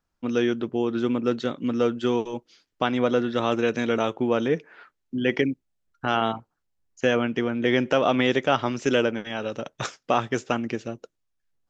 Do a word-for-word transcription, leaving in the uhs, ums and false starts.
मतलब युद्धपोत जो मतलब ज, मतलब जो पानी वाला जो जहाज रहते हैं लड़ाकू वाले। लेकिन हाँ, सेवेंटी वन, लेकिन तब अमेरिका हमसे लड़ने आ रहा था पाकिस्तान के साथ।